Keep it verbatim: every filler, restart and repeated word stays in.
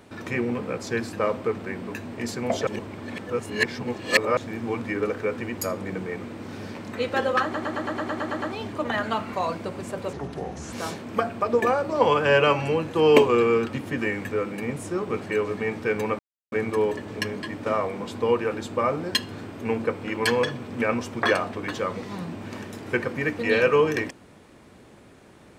che uno da sé sta perdendo, e se non si riescono a vuol dire la creatività viene meno. E i padovani come hanno accolto questa tua proposta? Beh, il padovano era molto eh, diffidente all'inizio, perché ovviamente non avendo un'entità, una storia alle spalle, non capivano, mi hanno studiato, diciamo, mm. per capire chi Quindi... ero e